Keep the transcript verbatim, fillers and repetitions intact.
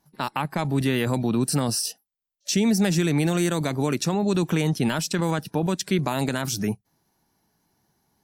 A aká bude jeho budúcnosť? Čím sme žili minulý rok a kvôli čomu budú klienti navštevovať pobočky bank navždy?